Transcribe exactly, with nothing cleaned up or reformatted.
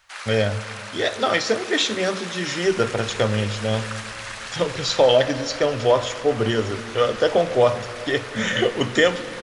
É. E é- não, isso é um investimento de vida praticamente, né? Tem um pessoal lá que diz que é um voto de pobreza. Eu até concordo, porque o tempo